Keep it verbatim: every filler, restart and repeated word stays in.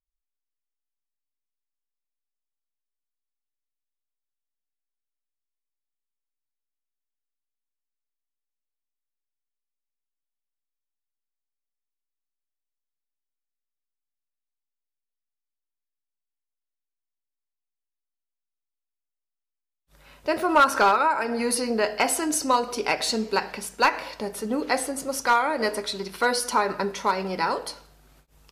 Then for mascara, I'm using the Essence Multi-Action Blackest Black. That's a new Essence mascara, and that's actually the first time I'm trying it out.